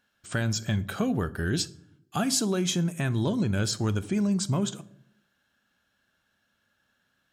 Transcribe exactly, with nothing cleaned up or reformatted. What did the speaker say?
friends and co-workers, isolation and loneliness were the feelings most